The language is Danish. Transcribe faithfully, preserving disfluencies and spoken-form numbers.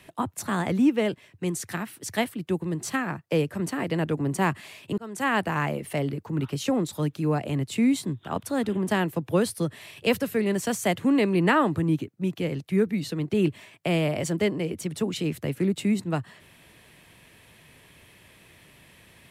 optræder alligevel med en skrif, skriftlig dokumentar, øh, kommentar i den her dokumentar. En kommentar, der øh, faldt kommunikationsrådgiver Anne Thyssen, der optræder i dokumentaren, for brystet. Efterfølgende så satte hun nemlig navn på Michael Dyrby som en del af, altså den øh, T V to-chef, der ifølge Thyssen var